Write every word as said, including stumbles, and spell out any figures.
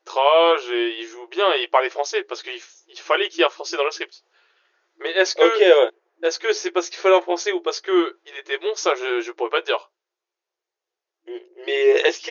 métrage et il joue bien et il parlait français parce qu'il il fallait qu'il y ait un français dans le script. Mais est-ce que, okay, ouais. est-ce que c'est parce qu'il fallait un français ou parce que il était bon, ça je, je pourrais pas te dire. Mais est-ce qu'il